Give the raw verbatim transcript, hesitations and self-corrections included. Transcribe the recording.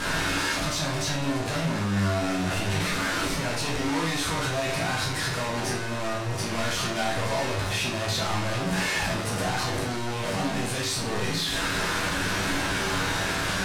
Wat zijn jullie meteen ja, J.P. is vorige week eigenlijk gekomen met een, uh, met een waarschuwing over alle Chinese aandelen. En dat het eigenlijk een uh, uninvestable is.